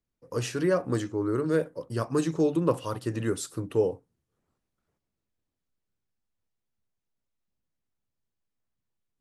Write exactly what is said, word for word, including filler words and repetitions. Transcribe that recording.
Aşırı yapmacık oluyorum ve yapmacık olduğum da fark ediliyor. Sıkıntı o.